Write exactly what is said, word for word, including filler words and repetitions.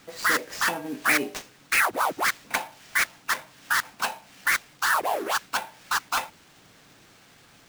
six, seven, eight.